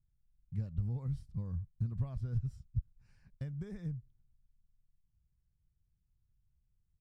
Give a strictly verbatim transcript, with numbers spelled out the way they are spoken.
got divorced or in the process. And then